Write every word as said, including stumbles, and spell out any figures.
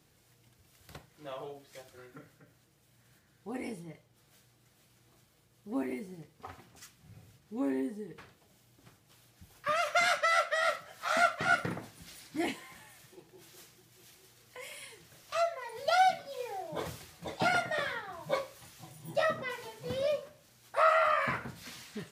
No, Stephanie. What is it? What is it? What is it? Emma, love you! Emma! Jump on it, please!